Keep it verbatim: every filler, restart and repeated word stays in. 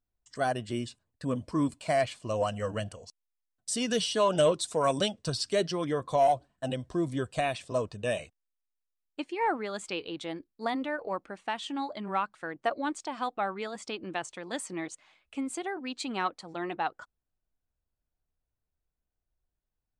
strategies to improve cash flow on your rentals. See the show notes for a link to schedule your call and improve your cash flow today. If you're a real estate agent, lender, or professional in Rockford that wants to help our real estate investor listeners, consider reaching out to learn about